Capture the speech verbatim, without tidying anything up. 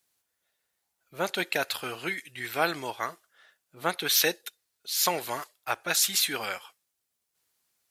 vingt-quatre rue du Val Morin, vingt-sept, cent vingt à Pacy-sur-Eure